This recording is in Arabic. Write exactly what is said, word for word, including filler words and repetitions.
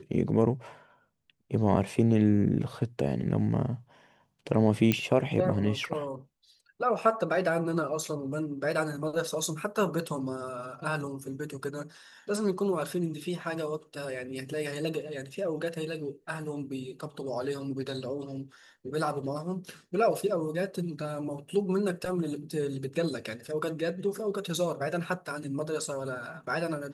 يكبروا يبقوا عارفين الخطة، يعني لما طالما في شرح يبقى فاهمك هنشرح. اه. لا وحتى بعيد عننا اصلا، ومن بعيد عن المدرسه اصلا، حتى في بيتهم مع اهلهم في البيت وكده، لازم يكونوا عارفين ان في حاجه وقتها، يعني هتلاقي هيلاقي يعني في اوجات هيلاقوا اهلهم بيطبطبوا عليهم وبيدلعوهم وبيلعبوا معاهم. لا وفي اوجات انت مطلوب منك تعمل اللي بت- اللي بتجلك، يعني في اوجات جد وفي اوجات هزار، بعيدا حتى عن المدرسه ولا بعيدا عن